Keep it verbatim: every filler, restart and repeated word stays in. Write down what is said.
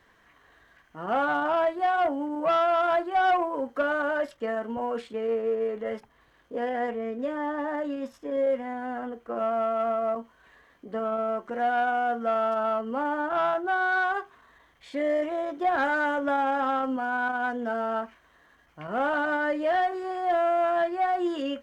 Ajau, ajau, kas kermos jēdes, järjä isтерän kau. До крала мана, шердяла мана, ай-яй, ай-яй,